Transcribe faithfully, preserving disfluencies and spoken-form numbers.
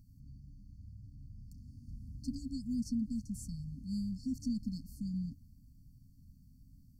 To go about writing a battle scene, you have to look at it from